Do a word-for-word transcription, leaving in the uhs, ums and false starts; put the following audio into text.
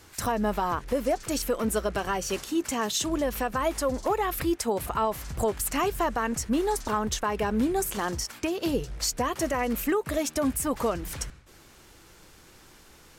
Träume wahr. Bewirb dich für unsere Bereiche Kita, Schule, Verwaltung oder Friedhof auf Propsteiverband Braunschweiger Land punkt de. Starte deinen Flug Richtung Zukunft.